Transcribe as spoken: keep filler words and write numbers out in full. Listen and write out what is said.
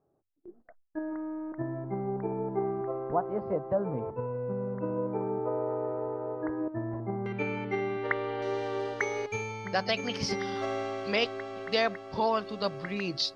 What is it? Tell me. The technique is make their fall to the bridge.